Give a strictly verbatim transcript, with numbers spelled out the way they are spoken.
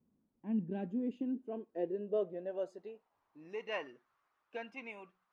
and graduation from Edinburgh University, Liddell continued